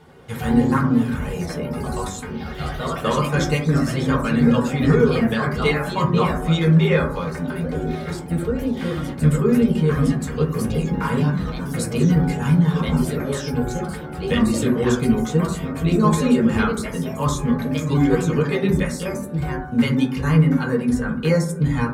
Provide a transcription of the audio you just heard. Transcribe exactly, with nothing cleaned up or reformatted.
Auf eine lange Reise in den Osten. Dort verstecken sie sich auf einem noch viel höheren Berg, der von noch viel mehr Wolken eingehüllt ist. Im Frühling kehren sie zurück und legen Eier, aus denen kleine Hammerflocks schlüpfen. Wenn sie so groß genug sind, fliegen auch sie im Herbst in den Osten und im Frühjahr zurück in den Westen. Wenn die Kleinen allerdings am ersten Herbst